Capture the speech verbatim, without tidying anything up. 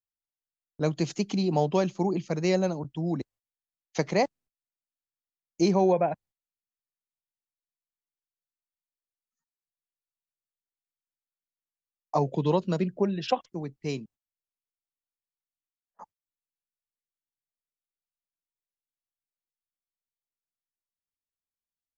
لو تفتكري موضوع الفروق الفرديه اللي انا قلته لك، فاكراه؟ ايه هو بقى؟ او قدرات ما بين كل شخص والتاني.